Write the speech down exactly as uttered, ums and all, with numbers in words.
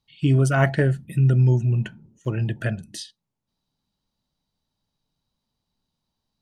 He was active in the movement for independence.